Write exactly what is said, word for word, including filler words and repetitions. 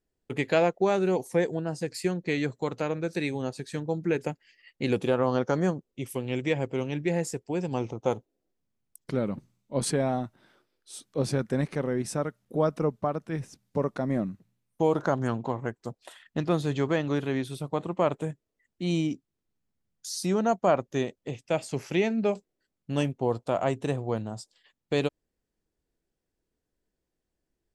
Porque cada cuadro fue una sección que ellos cortaron de trigo, una sección completa, y lo tiraron al camión. Y fue en el viaje, pero en el viaje se puede maltratar. Claro. O sea, s- o sea, tenés que revisar cuatro partes por camión. Por camión, correcto. Entonces yo vengo y reviso esas cuatro partes. Y si una parte está sufriendo, no importa, hay tres buenas.